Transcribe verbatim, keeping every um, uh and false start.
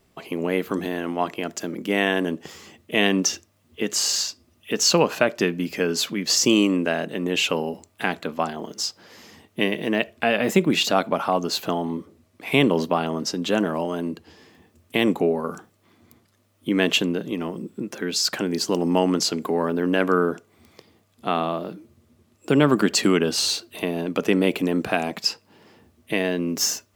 walking away from him, walking up to him again. And and it's it's so effective because we've seen that initial act of violence. And, and I, I think we should talk about how this film handles violence in general and and gore. You mentioned that, you know, there's kind of these little moments of gore, and they're never uh, they're never gratuitous, and but they make an impact. And